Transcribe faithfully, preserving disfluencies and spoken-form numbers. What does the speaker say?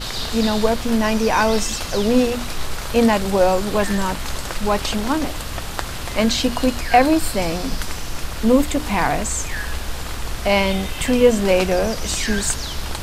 You know, working ninety hours a week in that world was not what she wanted. And she quit everything, moved to Paris, and two years later, she